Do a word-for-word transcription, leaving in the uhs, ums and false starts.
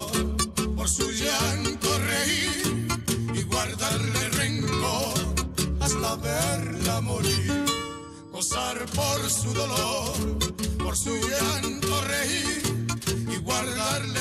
Por su llanto reír y guardarle rencor hasta verla morir. Gozar por su dolor, por su llanto reír y guardarle